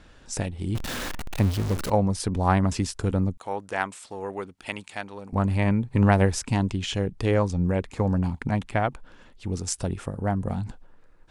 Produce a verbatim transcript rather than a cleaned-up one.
said he, and he looked almost sublime as he stood on the cold, damp floor with a penny candle in one hand, in rather scanty shirt tails and red Kilmarnock nightcap. He was a study for a Rembrandt.